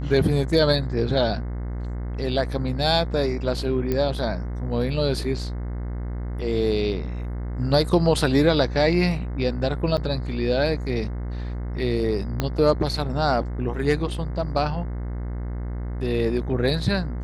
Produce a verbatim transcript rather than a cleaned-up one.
definitivamente, o sea, eh, la caminata y la seguridad, o sea, como bien lo decís, eh, no hay como salir a la calle y andar con la tranquilidad de que eh, no te va a pasar nada. Los riesgos son tan bajos de, de ocurrencia